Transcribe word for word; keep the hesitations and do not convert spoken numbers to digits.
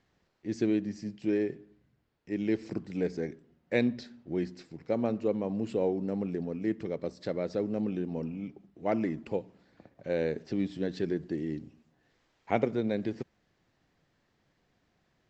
e sebedisitswe e le fruitless and wasteful. Ka mantswe a mang mmuso ha una molemo letho kapa setjhaba sa una molemo wa letho eh tshebedisong ya tjhelete eno. one hundred ninety-three